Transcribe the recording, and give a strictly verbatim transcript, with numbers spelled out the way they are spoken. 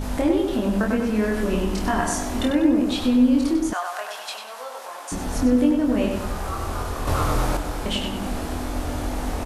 Then he came for his year of waiting to us, during which he amused himself by teaching the little ones, smoothing the way, fishing.